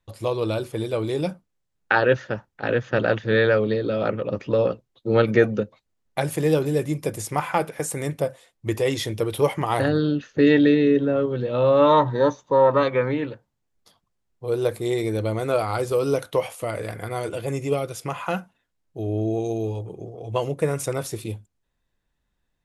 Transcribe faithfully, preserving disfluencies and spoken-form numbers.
اطلال ولا الف ليله وليله؟ عارفها عارفها، الألف ليلة وليلة وعارف الأطلال، جمال جدا. الف ليله وليله دي انت تسمعها تحس ان انت بتعيش، انت بتروح معاهم. ألف ليلة وليلة، آه يا اسطى لا جميلة. بقول لك ايه ده بامانه، عايز اقول لك تحفه يعني. انا الاغاني دي بقعد اسمعها و... وممكن انسى نفسي فيها.